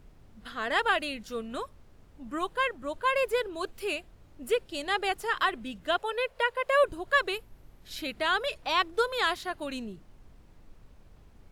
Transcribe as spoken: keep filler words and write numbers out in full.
ভাড়া বাড়ির জন্য ব্রোকার ব্রোকারেজের মধ্যে যে কেনাবেচা আর বিজ্ঞাপনের টাকাটাও ঢোকাবে সেটা আমি একদমই আশা করিনি!